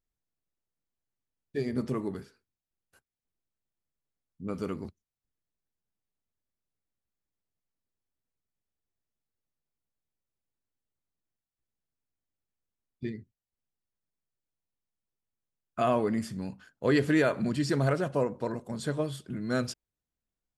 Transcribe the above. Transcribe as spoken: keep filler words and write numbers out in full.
Sí, no te preocupes, no te preocupes. Sí. Ah, buenísimo. Oye, Frida, muchísimas gracias por, por los consejos. Me han